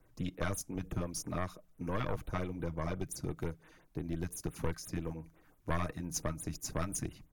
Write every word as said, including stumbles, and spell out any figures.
die ersten Midterms nach Neuaufteilung der Wahlbezirke, denn die letzte Volkszählung war in zwanzig zwanzig.